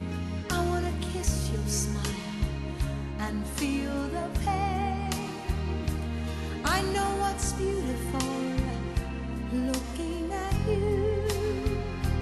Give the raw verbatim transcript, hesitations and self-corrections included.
I wanna kiss your smile and feel the pain. I know what's beautiful looking at you.